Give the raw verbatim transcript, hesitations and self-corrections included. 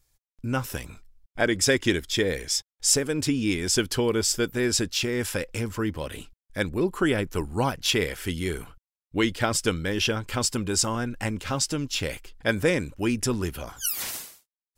Nothing. At Executive Chairs, seventy years have taught us that there's a chair for everybody, and we'll create the right chair for you. We custom measure, custom design, and custom check, and then we deliver.